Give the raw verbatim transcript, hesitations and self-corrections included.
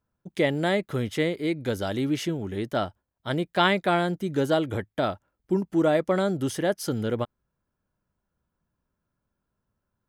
तूं केन्नाय खंयचेय एक गजालीविशीं उलयता, आनी कांय काळान ती गजाल घडटा, पूण पुरायपणान दुसऱ्याच संदर्भांत.